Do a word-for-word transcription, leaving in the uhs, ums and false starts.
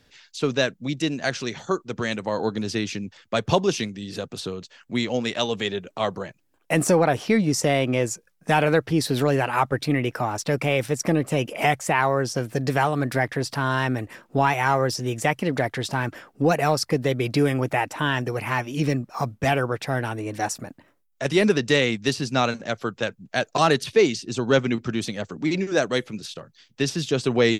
so that we didn't actually hurt the brand of our organization by publishing these episodes. We only elevated our brand. And so what I hear you saying is that other piece was really that opportunity cost. Okay, if it's going to take X hours of the development director's time and Y hours of the executive director's time, what else could they be doing with that time that would have even a better return on the investment? At the end of the day, this is not an effort that at, on its face is a revenue producing effort. We knew that right from the start. This is just a way